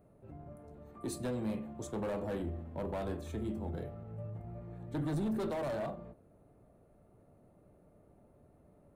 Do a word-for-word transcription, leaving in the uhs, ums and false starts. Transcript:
इस जंग में उसका बड़ा भाई और वालिद शहीद हो गए। जब यजीद का दौर आया